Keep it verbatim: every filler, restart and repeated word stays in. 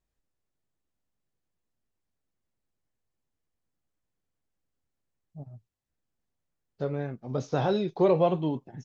آه. تمام، بس هل الكرة برضو تحس